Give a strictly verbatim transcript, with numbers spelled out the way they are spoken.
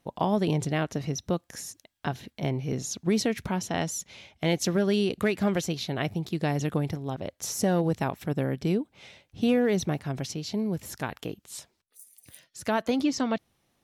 all the ins and outs of his books of and his research process. And it's a really great conversation. I think you guys are going to love it. So without further ado, here is my conversation with Scott Gates. Scott, thank you so much